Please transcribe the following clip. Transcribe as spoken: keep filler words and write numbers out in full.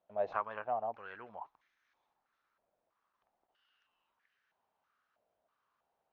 De Samuelos no, no, por el humo.